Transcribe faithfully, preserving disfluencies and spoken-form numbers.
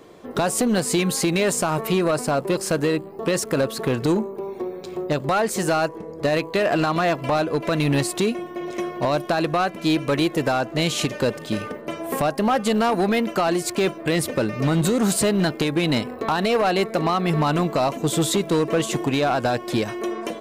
Qasim Naseem senior सहाफ़ी व साबिक़ सदर press club Skardu, Iqbal शिजात director अल्लामा इकबाल ओपन यूनिवर्सिटी और तालिबात की बड़ी तादाद ने शिरकत की। फातिमा जिन्ना वुमेन कॉलेज के प्रिंसिपल मंजूर हुसैन नकीबी ने आने वाले तमाम मेहमानों का खुसूसी तौर पर शुक्रिया अदा किया।